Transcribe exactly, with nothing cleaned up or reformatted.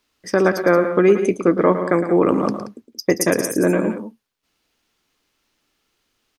Selleks peavad poliitikud rohkem kuulama spetsialistide nõu.